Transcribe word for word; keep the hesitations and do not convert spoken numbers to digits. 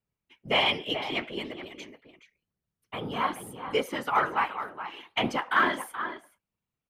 then it can't be in the pantry. And yes, this is our life. And to us,